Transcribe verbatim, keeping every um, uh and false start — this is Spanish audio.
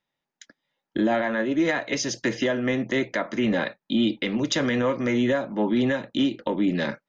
La ganadería es especialmente caprina y, en mucha menor medida, bovina y ovina.